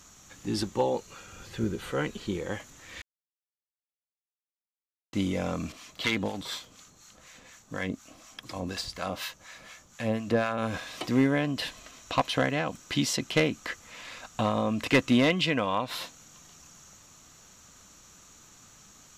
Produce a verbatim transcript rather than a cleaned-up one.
There's a bolt through the front here. The um, cables, right, all this stuff, and uh, the rear end pops right out. Piece of cake. Um, to get the engine off,